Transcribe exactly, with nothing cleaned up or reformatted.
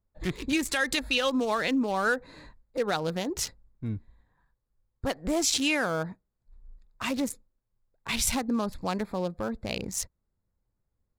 You start to feel more and more irrelevant. Hmm. But this year, I just, I just had the most wonderful of birthdays.